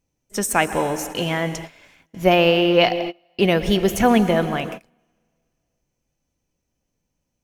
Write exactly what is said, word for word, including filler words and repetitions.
disciples, and they, you know, he was telling them, like,